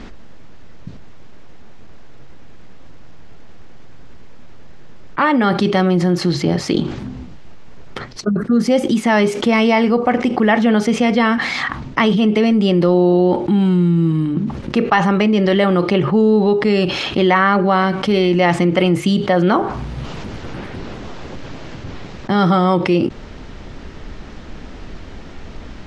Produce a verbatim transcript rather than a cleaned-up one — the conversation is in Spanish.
Ah, no, aquí también son sucias, sí. Son sucias y sabes que hay algo particular, yo no sé si allá hay gente vendiendo, mm, que pasan vendiéndole a uno que el jugo, que el agua, que le hacen trencitas, ¿no? Ajá, ok.